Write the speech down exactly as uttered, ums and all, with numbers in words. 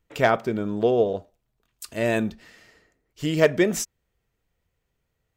captain in Lowell, and he had been